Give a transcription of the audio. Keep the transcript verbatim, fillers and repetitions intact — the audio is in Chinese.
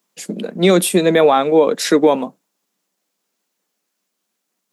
什么的，你有去那边玩过吃过吗？